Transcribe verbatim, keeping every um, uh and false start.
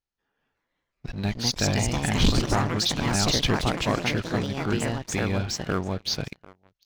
The next day, Ashley Roberts announced her departure from the group via her website.